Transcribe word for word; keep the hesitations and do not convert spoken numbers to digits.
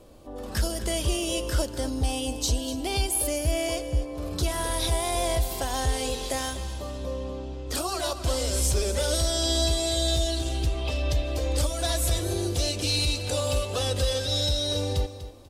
खुद ही खुद में जीने से क्या है फायदा, थोड़ा पर्सनल, थोड़ा जिंदगी को बदल।